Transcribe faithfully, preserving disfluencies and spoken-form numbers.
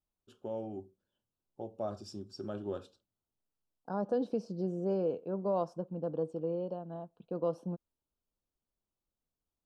Qual, qual parte, assim, você mais gosta? Ah, é tão difícil dizer. Eu gosto da comida brasileira, né? Porque eu gosto muito.